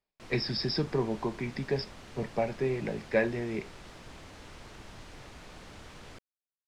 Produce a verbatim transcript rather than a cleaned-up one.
El suceso provocó críticas por parte del alcalde de